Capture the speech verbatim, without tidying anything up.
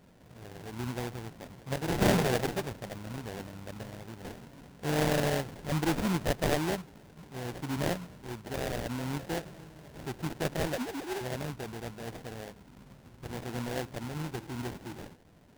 eh, l'università di Trento. Naturalmente la persona è stata ammonita da non andare a vivere. Ambroschini Fratello, eh, su di me, è già ammonito, e qui Fratello veramente dovrebbe essere per la seconda volta ammonito e quindi è studio.